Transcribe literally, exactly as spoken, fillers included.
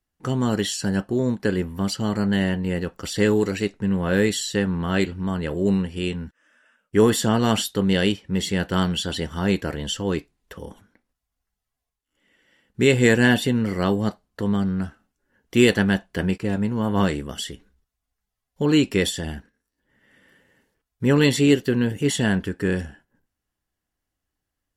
Kamarissaan ja kuuntelin vasaran ääniä, jotka seurasit minua öisseen maailmaan ja unhiin, joissa alastomia ihmisiä tansasi haitarin soittoon. Mie heräsin rauhattomana, tietämättä mikä minua vaivasi. Oli kesä. Mie olin siirtynyt isän tykö